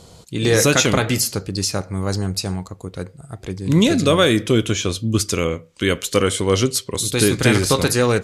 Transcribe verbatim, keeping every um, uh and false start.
Или зачем? Как пробить сто пятьдесят? Мы возьмем тему какую-то определенную. Нет, давай и то, и то сейчас быстро. Я постараюсь уложиться просто. Ну, то есть, например, тезисно. Кто-то делает